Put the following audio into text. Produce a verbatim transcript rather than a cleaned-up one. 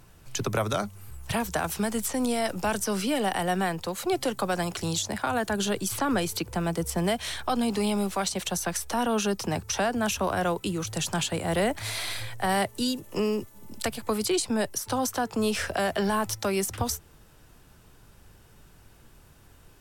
Czy to prawda? Prawda, w medycynie bardzo wiele elementów, nie tylko badań klinicznych, ale także i samej stricte medycyny odnajdujemy właśnie w czasach starożytnych, przed naszą erą i już też naszej ery. E, I m, tak jak powiedzieliśmy, sto ostatnich e, lat to jest post